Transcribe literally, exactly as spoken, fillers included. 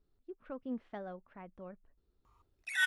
"You croaking fellow," cried Thorpe.